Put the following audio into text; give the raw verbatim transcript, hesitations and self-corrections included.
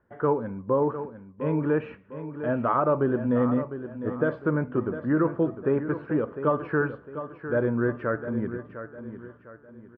echo in both English and Arabi Lebanese, a testament to the beautiful tapestry of cultures that enrich our community.